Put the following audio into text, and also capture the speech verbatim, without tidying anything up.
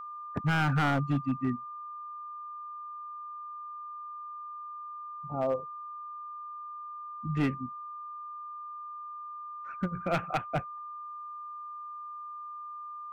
हाँ हाँ जी जी जी। हाँ जी जी।